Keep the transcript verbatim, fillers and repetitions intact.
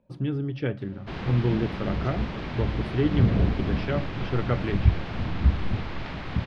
Мне замечательно. Он был лет сорока, был в среднем, худощав и широкоплеч.